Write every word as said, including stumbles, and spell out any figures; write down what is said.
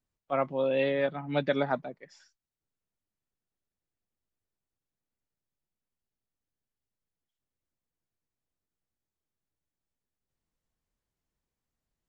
para poder meterles ataques.